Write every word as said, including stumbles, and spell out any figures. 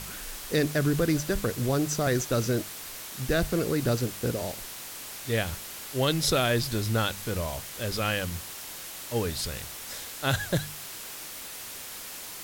And everybody's different. One size doesn't, definitely doesn't fit all. Yeah. One size does not fit all, as I am always saying. Uh,